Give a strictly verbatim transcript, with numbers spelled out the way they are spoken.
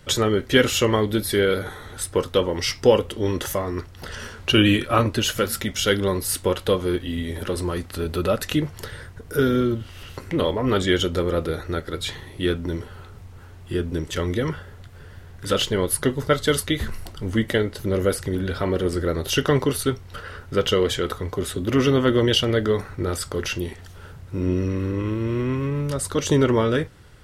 Zaczynamy pierwszą audycję sportową Sport und Fan, czyli antyszwedzki przegląd sportowy i rozmaite dodatki. No, mam nadzieję, że dam radę nagrać jednym, jednym ciągiem. Zaczniemy od skoków narciarskich. W weekend w norweskim Lillehammer rozegrano trzy konkursy. Zaczęło się od konkursu drużynowego mieszanego na skoczni, na skoczni normalnej.